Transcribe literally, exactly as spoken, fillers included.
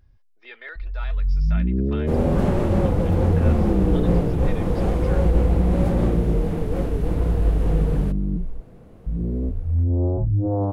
The American Dialect Society defines as unanticipated exposure.